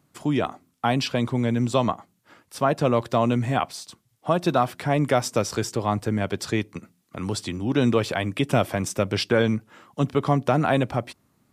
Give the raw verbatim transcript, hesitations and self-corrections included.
Frühjahr. Einschränkungen im Sommer. Zweiter Lockdown im Herbst. Heute darf kein Gast das Restaurant mehr betreten. Man muss die Nudeln durch ein Gitterfenster bestellen und bekommt dann eine Papier